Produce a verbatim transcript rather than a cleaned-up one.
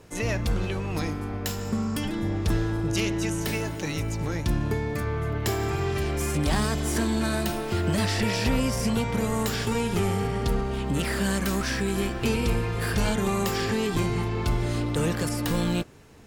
Землю мы, дети света и тьмы. Снятся нам наши жизни прошлые, нехорошие и хорошие. Только вспомни.